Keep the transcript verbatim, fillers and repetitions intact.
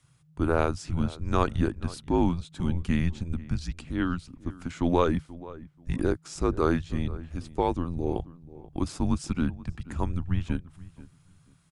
But as he was not yet disposed to engage in the busy cares of official life, the ex-Sadaijin, his father-in-law, was solicited to become the regent.